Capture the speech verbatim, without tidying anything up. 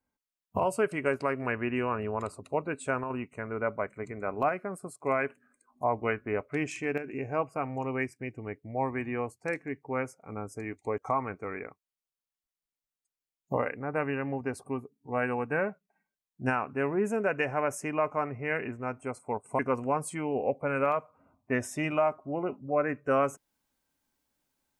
Also, if you guys like my video and you want to support the channel, you can do that by clicking that like and subscribe. I'll greatly appreciate it. It helps and motivates me to make more videos, take requests, and answer your question comment area. Alright, now that we remove the screws right over there. Now, the reason that they have a C-lock on here is not just for fun, because once you open it up, the C-lock, what it does,